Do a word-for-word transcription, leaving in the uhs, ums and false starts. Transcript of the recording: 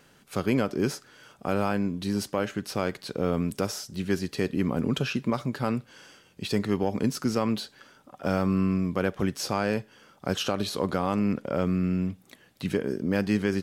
verringert ist. Allein dieses Beispiel zeigt, ähm, dass Diversität eben einen Unterschied machen kann. Ich denke, wir brauchen insgesamt ähm, bei der Polizei als staatliches Organ ähm, die, mehr Diversität